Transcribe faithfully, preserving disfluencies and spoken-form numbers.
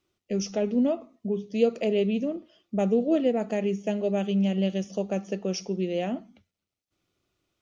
Euskaldunok, guztiok elebidun, badugu elebakar izango bagina legez jokatzeko eskubidea?